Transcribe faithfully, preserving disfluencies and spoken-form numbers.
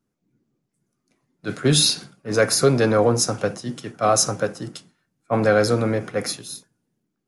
De plus, les axones des neurones sympathiques et parasympathiques forment des réseaux nommés plexus.